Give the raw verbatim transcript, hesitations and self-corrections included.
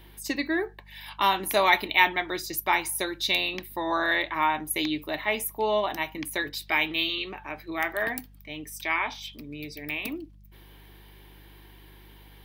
to the group. Um, so I can add members just by searching for, um, say, Euclid High School, and I can search by name of whoever. Thanks, Josh. I'm going to use your name.